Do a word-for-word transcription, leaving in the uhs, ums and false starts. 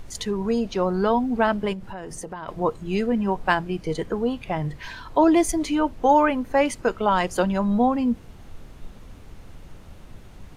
to read your long rambling posts about what you and your family did at the weekend, or listen to your boring Facebook lives on your morning